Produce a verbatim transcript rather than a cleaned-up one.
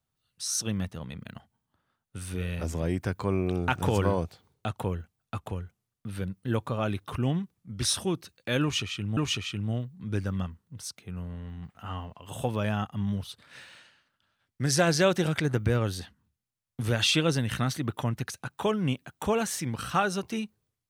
עשרים מטר ממנו. ו... אז ראית כל הזוועות. הכל, הכל. ולא קרה לי כלום, בזכות אלו ששילמו, אלו ששילמו בדמם. אז כאילו, הרחוב היה עמוס. מזעזע אותי רק לדבר על זה. והשיר הזה נכנס לי בקונטקסט. הכל, הכל השמחה הזאתי